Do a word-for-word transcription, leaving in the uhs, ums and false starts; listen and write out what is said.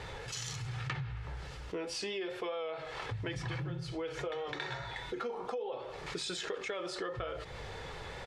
Let's see if uh, it makes a difference with um, the Coca-Cola. Let's just try the scrub pad.